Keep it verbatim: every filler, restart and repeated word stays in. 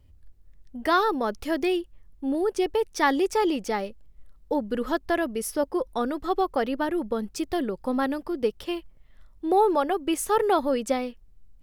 ଗାଁ ମଧ୍ୟ ଦେଇ ମୁଁ ଯେବେ ଚାଲି ଚାଲି ଯାଏ ଓ ବୃହତ୍ତର ବିଶ୍ୱକୁ ଅନୁଭବ କରିବାରୁ ବଞ୍ଚିତ ଲୋକମାନଙ୍କୁ ଦେଖେ, ମୋ ମନ ବିଷର୍ଣ୍ଣ ହୋଇଯାଏ।